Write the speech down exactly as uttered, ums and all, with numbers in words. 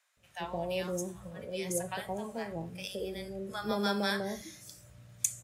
tahun yang luar biasa. Kalian tahu kan keinginan mama-mama